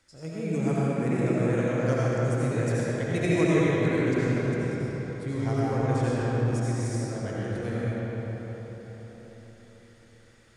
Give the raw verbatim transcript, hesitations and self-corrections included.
So I think you have a very aware of this thing. Technically, what you have to understand, so you have to understand this is